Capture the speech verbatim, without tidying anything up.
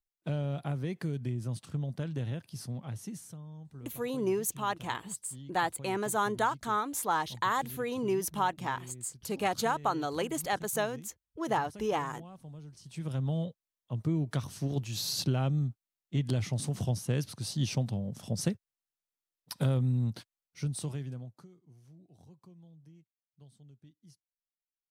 Euh, avec euh, des instrumentales derrière qui sont assez simples. Free news podcasts. That's amazon.com slash ad-free news podcasts to catch up on the latest episodes without the ad. Moi, moi, je le situe vraiment un peu au carrefour du slam et de la chanson française, parce que s'il chante en français, euh, je ne saurais évidemment que vous recommander dans son E P